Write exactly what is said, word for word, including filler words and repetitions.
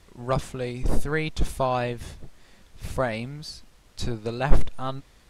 roughly three to five frames to the left and